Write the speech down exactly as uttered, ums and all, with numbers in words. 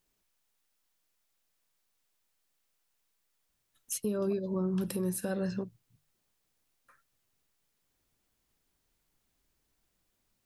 Sí, obvio, Juanjo, tienes toda razón.